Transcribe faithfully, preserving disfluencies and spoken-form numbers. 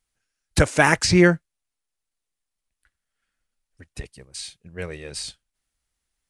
to facts here? Ridiculous. It really is.